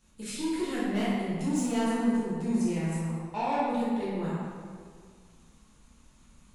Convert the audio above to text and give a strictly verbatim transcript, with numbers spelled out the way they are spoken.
If he could have met enthusiasm with enthusiasm, all would have been well.